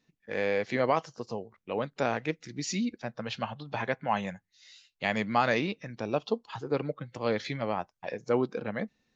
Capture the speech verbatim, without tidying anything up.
آه، فيما بعد التطور، لو انت جبت البي سي فانت مش محدود بحاجات معينه. يعني بمعنى ايه، انت اللابتوب هتقدر ممكن تغير فيما بعد، تزود الرامات،